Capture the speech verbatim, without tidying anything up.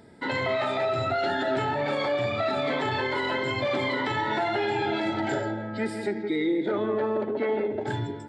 किसके रोके